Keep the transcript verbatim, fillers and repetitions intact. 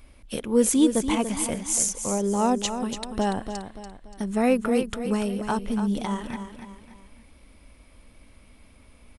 It was either Pegasus or a large white bird, a very great way up in the air.